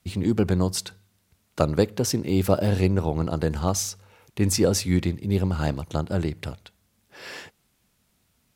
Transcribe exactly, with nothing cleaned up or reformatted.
Übel benutzt, dann weckt das in Eva Erinnerungen an den Hass, den sie als Jüdin in ihrem Heimatland erlebt hat.